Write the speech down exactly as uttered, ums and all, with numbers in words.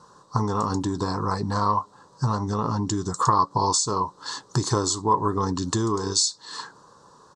I'm going to undo that right now, and I'm going to undo the crop also, because what we're going to do is